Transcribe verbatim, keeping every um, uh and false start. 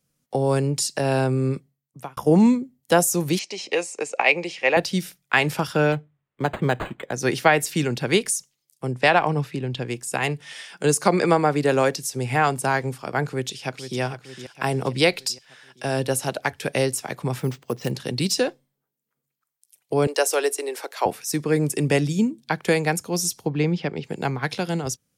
Und ähm, warum das so wichtig ist, ist eigentlich relativ einfache Mathematik. Also ich war jetzt viel unterwegs und werde auch noch viel unterwegs sein. Und es kommen immer mal wieder Leute zu mir her und sagen, Frau Ivankovic, ich habe hier ein Objekt, äh, das hat aktuell zwei Komma fünf Prozent Rendite. Und das soll jetzt in den Verkauf. Ist übrigens in Berlin aktuell ein ganz großes Problem. Ich habe mich mit einer Maklerin aus